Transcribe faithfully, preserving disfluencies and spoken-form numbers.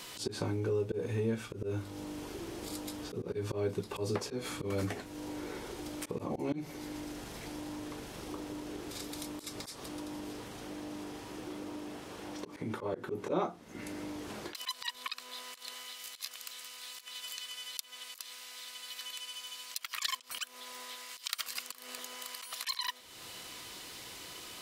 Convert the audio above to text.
this angle a bit here for the, so that they avoid the positive for when put that one in. Looking quite good, that.